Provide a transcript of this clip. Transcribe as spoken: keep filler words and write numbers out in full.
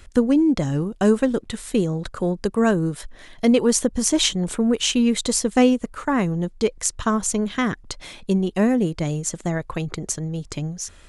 The window overlooked a field called the Grove, and it was the position from which she used to survey the crown of Dick's passing hat in the early days of their acquaintance and meetings.